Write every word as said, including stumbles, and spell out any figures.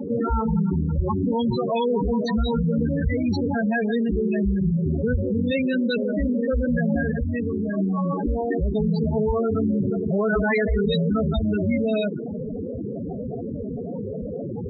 Achter onze ogen smelten de ezige herinneringen, de klingende, tintelende herinneringen. Met onze oren horen wij het ritme van de wielen.